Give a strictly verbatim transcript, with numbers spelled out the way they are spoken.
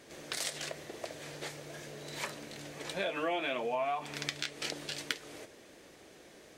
Hadn't run in a while.